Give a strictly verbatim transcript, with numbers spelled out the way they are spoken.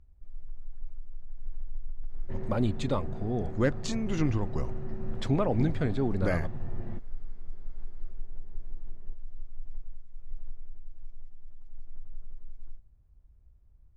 많이 있지도 않고 웹진도 좀 들었고요. 정말 없는 편이죠, 우리나라가. 네.